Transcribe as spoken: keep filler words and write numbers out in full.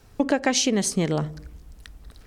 Holka kaši nesnědla.